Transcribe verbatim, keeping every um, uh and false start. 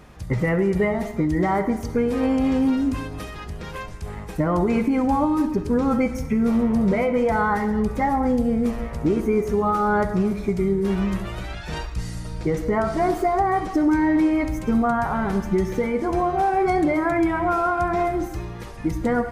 The very best in life is free. So if you want to prove it's true, maybe I'm telling you, this is what you should do. Just help yourself to my lips, to my arms, just say the word and they're yours. Just help